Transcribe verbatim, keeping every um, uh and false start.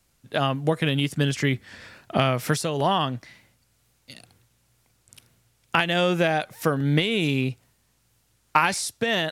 um, working in youth ministry uh, for so long, I know that for me, I spent